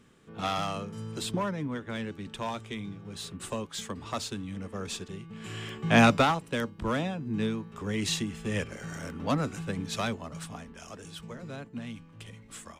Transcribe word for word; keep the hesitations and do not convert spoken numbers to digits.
Uh, this morning we're going to be talking with some folks from Husson University about their brand new Gracie Theater. And one of the things I want to find out is where that name came from.